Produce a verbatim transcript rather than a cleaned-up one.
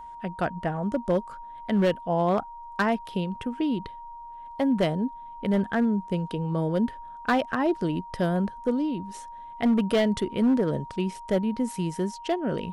I got down the book and read all I came to read. And then, in an unthinking moment, I idly turned the leaves and began to indolently study diseases generally.